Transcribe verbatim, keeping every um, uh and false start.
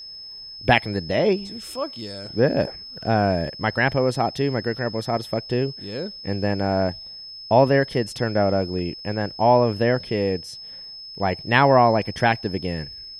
Back in the day. Dude, fuck yeah. Yeah. Uh, my grandpa was hot too. My great-grandpa was hot as fuck too. Yeah. And then uh, all their kids turned out ugly. And then all of their kids, like, now we're all, like, attractive again.